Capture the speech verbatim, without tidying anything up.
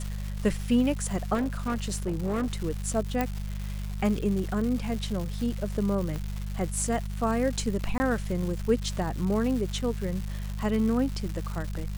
The phoenix had unconsciously warmed to its subject, and in the unintentional heat of the moment had set fire to the paraffin with which that morning the children had anointed the carpet.